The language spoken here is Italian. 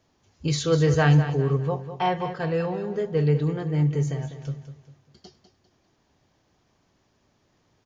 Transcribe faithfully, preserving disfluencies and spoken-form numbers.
Il suo design curvo evoca le onde delle dune nel deserto.